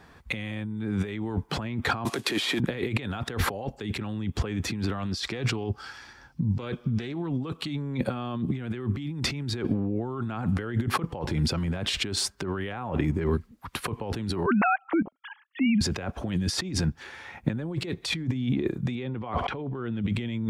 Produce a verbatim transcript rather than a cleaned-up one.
and they were playing competition. Again, not their fault. They can only play the teams that are on the schedule. But they were looking, um, you know, they were beating teams that were not very good football teams. I mean, that's just the reality. They were football teams that were not good teams at that point in the season. And then we get to the the end of October and the beginning